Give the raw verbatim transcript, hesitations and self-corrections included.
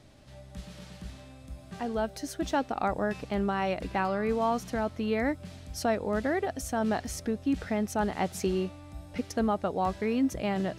I love to switch out the artwork in my gallery walls throughout the year, so I ordered some spooky prints on Etsy, picked them up at Walgreens, and